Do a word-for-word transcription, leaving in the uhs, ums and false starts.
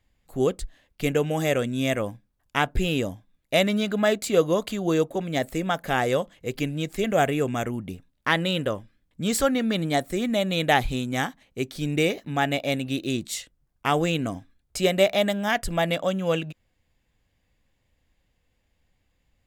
kuot, kendo mohero nyiero. Apiyo en nying ma itiyogo kiwuoyo kuom nyathi makayo e kind nyithindo ariyo ma rude. Anindo nyiso ni min nyathi ne nindo ahinya e kinde mane en gi ich. Awino tiende en ng'at mane onyuol gi